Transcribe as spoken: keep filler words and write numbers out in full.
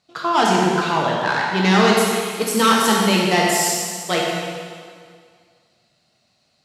cause, you can call it that, you know? It's it's not something that's like